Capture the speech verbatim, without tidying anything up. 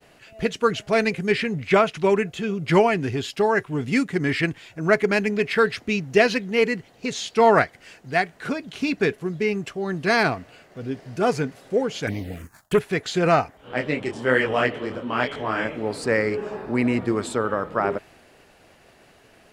Pittsburgh's Planning Commission just voted to join the Historic Review Commission in recommending the church be designated historic. That could keep it from being torn down, but it doesn't force anyone to fix it up. I think it's very likely that my client will say we need to assert our private